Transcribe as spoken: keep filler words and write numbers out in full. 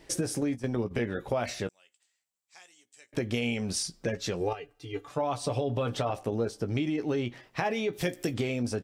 This leads into a bigger question. Like, how do you pick the games that you like? Do you cross a whole bunch off the list immediately? How do you pick the games that